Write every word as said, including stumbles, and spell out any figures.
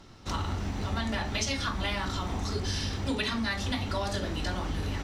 แล้วมันแบบไม่ใช่ครั้งแรกอะค่ะหมอคือหนูไปทำงานที่ไหนก็เจอแบบนี้ตลอดเลยอะ